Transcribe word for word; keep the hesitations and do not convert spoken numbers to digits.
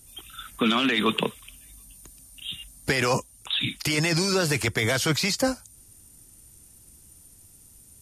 Bueno, le digo todo. Pero, sí. ¿Tiene dudas de que Pegaso exista?